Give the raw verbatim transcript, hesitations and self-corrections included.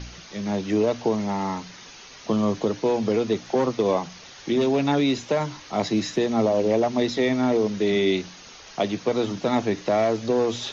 en ayuda con, la, con los cuerpos de bomberos de Córdoba y de Buenavista, asisten a la vereda de la Maicena, donde allí pues resultan afectadas dos